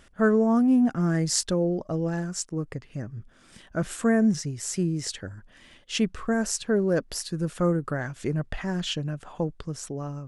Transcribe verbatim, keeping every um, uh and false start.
Her longing eyes stole a last look at him. A frenzy seized her. She pressed her lips to the photograph in a passion of hopeless love.